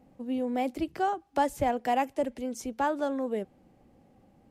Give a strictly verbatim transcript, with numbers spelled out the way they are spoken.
La biomètrica va ser el caràcter principal del novembre.